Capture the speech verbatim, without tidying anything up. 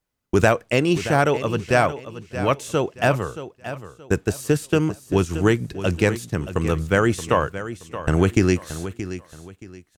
without any without shadow any of a doubt, of a doubt whatsoever, whatsoever that the system was rigged against him from the very start. And WikiLeaks, and WikiLeaks, and WikiLeaks.